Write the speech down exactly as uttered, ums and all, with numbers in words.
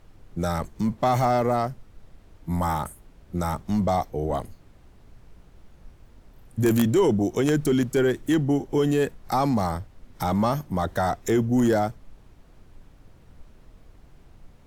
na mpaghara ma na mba ụwa. Davido bụ onye tolitere ịbụ onye ama ama maka egwu ya